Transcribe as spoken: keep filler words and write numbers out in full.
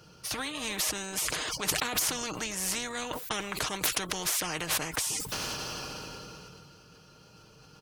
Three uses with absolutely zero uncomfortable side effects.